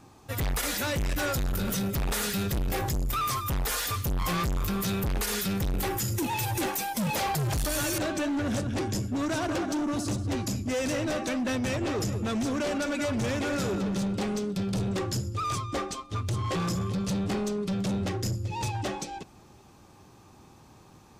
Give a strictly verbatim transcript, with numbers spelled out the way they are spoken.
ನೂರಾರು ಊರು ಸುತ್ತಿ ಏನೇನೋ ಕಂಡ ಮೇಲು ನಮ್ಮೂರೇ ನಮಗೆ ಮೇಲು.